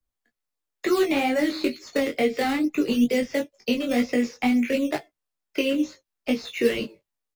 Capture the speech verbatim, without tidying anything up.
Two naval ships were assigned to intercept any vessels entering the Thames estuary.